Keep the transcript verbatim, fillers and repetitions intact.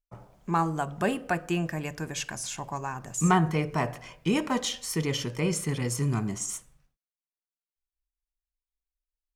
Man labai patinka lietuviškas šokoladas. Man taip pat, ypač su riešutais ir razinomis.